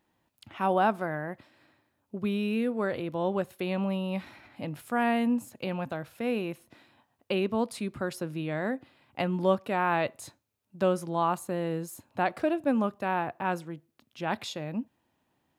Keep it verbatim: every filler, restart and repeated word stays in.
However, we were able, with family and friends and with our faith, able to persevere and look at those losses that could have been looked at as rejection